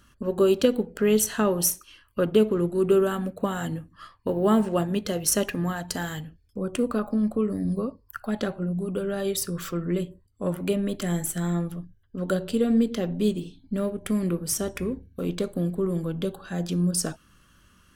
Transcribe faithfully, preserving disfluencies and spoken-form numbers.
Vuga oyite ku Press House odde ku luguudo lwa Mukwano obuwanvu bwa mita bisatu mu ataano. Bw'otuuka ku Nkulungo kwata ku luguudo lwa Yusufu Lule ovuge mita nsanvu. Vuga kilomita bbiri n'obutundu busatu oyite ku Nkulungo odde ku Haji Musa.